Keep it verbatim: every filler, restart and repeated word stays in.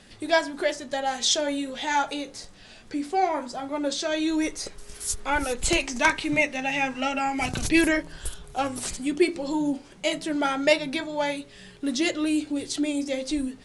You guys requested that I show you how it performs. I'm going to show you it on a text document that I have loaded on my computer of you people who entered my mega giveaway legitly, which means that you